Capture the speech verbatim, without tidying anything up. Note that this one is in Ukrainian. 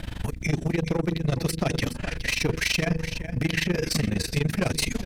І уряд робить недостатньо, щоб ще більше знизити інфляцію.